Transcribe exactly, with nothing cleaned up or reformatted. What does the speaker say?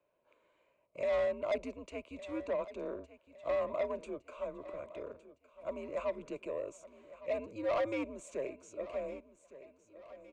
And I didn't take you to a doctor. Um, I went to a chiropractor. I mean, how ridiculous. And, you know, I made mistakes, okay?